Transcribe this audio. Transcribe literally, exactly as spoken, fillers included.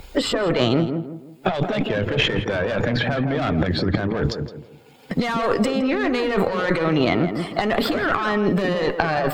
the show, Dane. Oh, thank you. I appreciate that. Yeah, thanks for having me on. Thanks for the kind words. Now, Dane, you're a native Oregonian, and here on the uh,